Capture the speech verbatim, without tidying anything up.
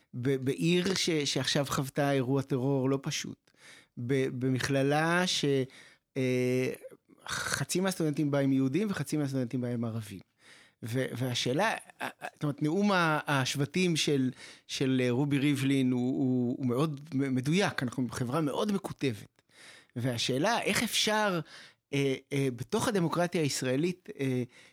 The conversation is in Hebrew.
בעיר ש, שעכשיו חוותה אירוע טרור לא פשוט, במכללה שחצי מהסטודנטים בה הם יהודים וחצי מהסטודנטים בה הם ערבים. והשאלה, זאת אומרת, נאום השבטים של, של רובי ריבלין הוא, הוא, הוא מאוד מדויק, אנחנו חברה מאוד מקוטבת. והשאלה, איך אפשר אה, אה, בתוך הדמוקרטיה הישראלית אה,